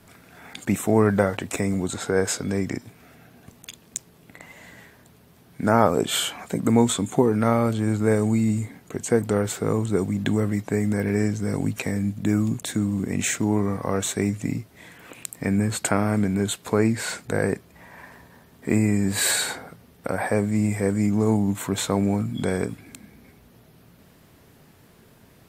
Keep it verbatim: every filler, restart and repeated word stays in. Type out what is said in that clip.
before Doctor King was assassinated. Knowledge. I think the most important knowledge is that we protect ourselves, that we do everything that it is that we can do to ensure our safety in this time, in this place that is a heavy, heavy load for someone that